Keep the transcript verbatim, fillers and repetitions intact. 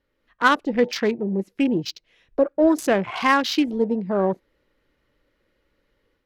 after her treatment was finished, but also how she's living her